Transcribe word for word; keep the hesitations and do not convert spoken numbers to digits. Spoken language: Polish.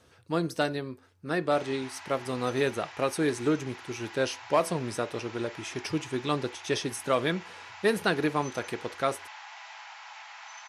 Moim zdaniem najbardziej sprawdzona wiedza. Pracuję z ludźmi, którzy też płacą mi za to, żeby lepiej się czuć, wyglądać i cieszyć zdrowiem, więc nagrywam takie podcasty.